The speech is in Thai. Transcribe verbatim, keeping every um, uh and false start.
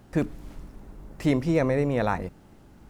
คือทีมพี่ยังไม่ได้มีอะไร